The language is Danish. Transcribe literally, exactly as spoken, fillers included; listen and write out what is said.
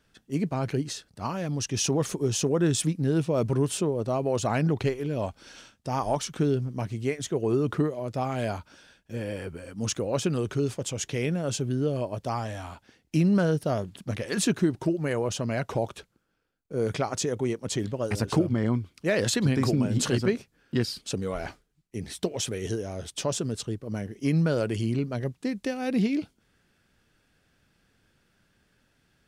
ikke bare gris. Der er måske sort, sorte svin nede for Abruzzo, og der er vores egen lokale, og der er oksekød, markigianske røde køer, og der er øh, måske også noget kød fra Toskana og så videre, og der er indmad, der man kan altid købe komaver, som er kogt, øh, klar til at gå hjem og tilberede. Altså, altså. komaven? Ja, ja, simpelthen komaven. Trip, altså, ikke? Yes. Som jo er en stor svaghed. Jeg er tosset med trip, og man kan indmadre det hele. Man kan, det, der er det hele.